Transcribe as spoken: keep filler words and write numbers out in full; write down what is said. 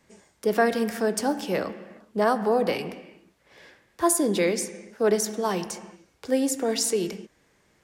Departing for Tokyo, now boarding. Passengers for this flight, please proceed.